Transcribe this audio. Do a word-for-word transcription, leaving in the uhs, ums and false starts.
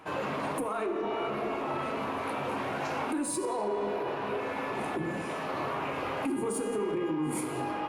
Pai, pessoal, e você também, Lúcia.